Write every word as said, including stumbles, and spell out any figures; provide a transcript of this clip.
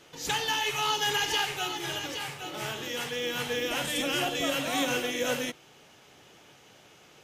Ali, Ali, Ali, Ali, Ali, Ali, Ali, Ali.